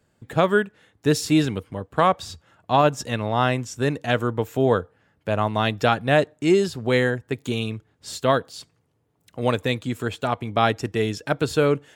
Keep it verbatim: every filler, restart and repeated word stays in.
covered this season with more props, odds, and lines than ever before. bet online dot net is where the game starts. I want to thank you for stopping by today's episode